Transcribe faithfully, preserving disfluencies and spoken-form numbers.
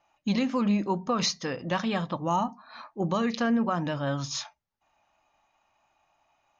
Il évolue au poste d'arrière droit aux Bolton Wanderers.